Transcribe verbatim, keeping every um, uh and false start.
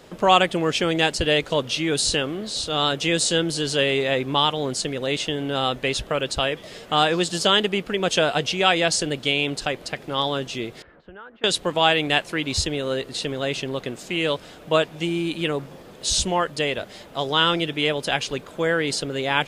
Product, and we're showing that today, called GeoSims. Uh, GeoSims is a, a model and simulation uh, based prototype. Uh, it was designed to be pretty much a, a G I S in the game type technology. So not just providing that three D simula simulation look and feel, but the you know smart data, allowing you to be able to actually query some of the